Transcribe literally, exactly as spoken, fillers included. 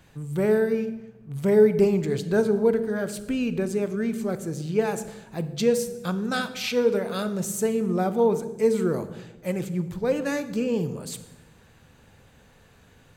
Very, very dangerous. Does Whittaker have speed? Does he have reflexes? Yes. I just, I'm not sure they're on the same level as Israel. And if you play that game,